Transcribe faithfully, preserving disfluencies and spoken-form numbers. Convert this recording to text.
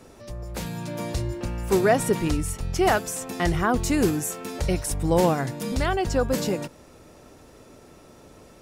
For recipes, tips, and how-tos, explore Manitoba Chicken.